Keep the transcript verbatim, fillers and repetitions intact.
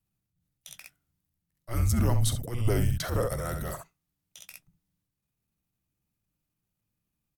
An zira musu ƙwallaye tara a raga.